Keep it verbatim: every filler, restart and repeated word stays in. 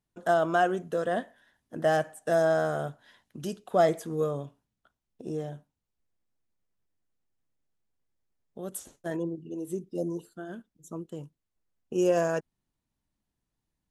a married daughter that uh, did quite well. Yeah. What's her name again? Is it Jennifer or something? Yeah,